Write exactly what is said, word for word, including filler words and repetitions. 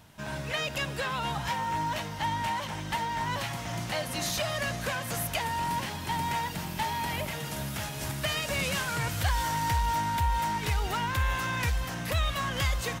Make him go, uh, uh, uh, as you shoot across the sky.